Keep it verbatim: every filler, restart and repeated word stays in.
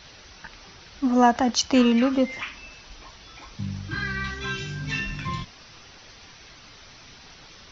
Влад а четыре любит?